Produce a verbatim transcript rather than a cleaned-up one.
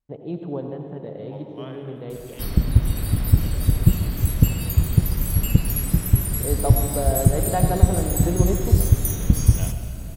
لقيت ولا انت جيت في والله منين لقيت؟ إيه طب اللعيب بتاعك ده مثلا بيدرو نيتو؟ لا.